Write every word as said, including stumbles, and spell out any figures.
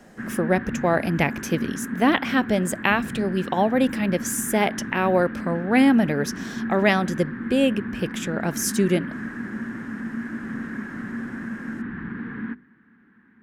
for repertoire and activities. That happens after we've already kind of set our parameters around the big picture of student